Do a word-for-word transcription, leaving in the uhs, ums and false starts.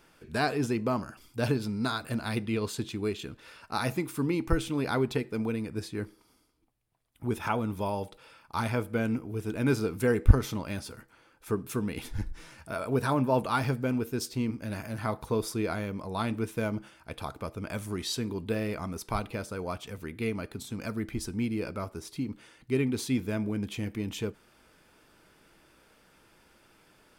That is a bummer. That is not an ideal situation. Uh, I think for me personally, I would take them winning it this year with how involved I have been with it. And this is a very personal answer for, for me. uh, with how involved I have been with this team and, and how closely I am aligned with them. I talk about them every single day on this podcast. I watch every game. I consume every piece of media about this team. Getting to see them win the championship